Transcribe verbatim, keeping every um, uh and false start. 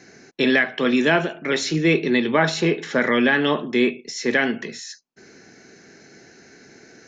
En la actualidad reside en el Valle Ferrolano de Serantes.